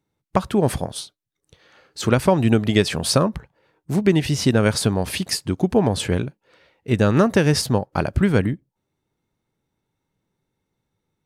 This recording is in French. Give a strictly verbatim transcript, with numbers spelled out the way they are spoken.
partout en France. Sous la forme d'une obligation simple, vous bénéficiez d'un versement fixe de coupon mensuel et d'un intéressement à la plus-value